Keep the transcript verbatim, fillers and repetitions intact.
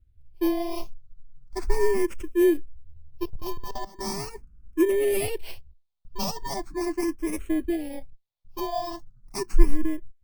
I tried it.